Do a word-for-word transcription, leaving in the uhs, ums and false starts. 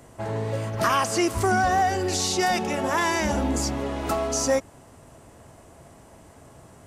I see friends shaking hands, say